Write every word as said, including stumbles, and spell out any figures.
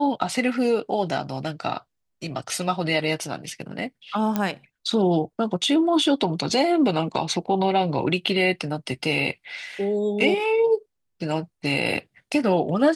あ、セルフオーダーのなんか、今スマホでやるやつなんですけどね。ああ、はい。そう、なんか注文しようと思ったら全部なんかそこの欄が売り切れってなってて、えーおー、ってなって、けど同